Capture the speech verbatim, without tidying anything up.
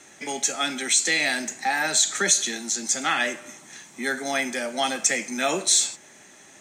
able to understand as Christians, and tonight you're going to want to take notes.